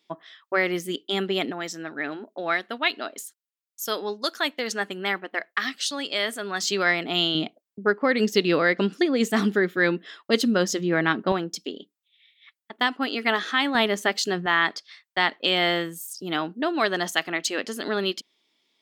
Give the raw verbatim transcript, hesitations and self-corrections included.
where it is the ambient noise in the room or the white noise. So it will look like there's nothing there, but there actually is, unless you are in a recording studio or a completely soundproof room, which most of you are not going to be. At that point, you're going to highlight a section of that that is, you know, no more than a second or two. It doesn't really need to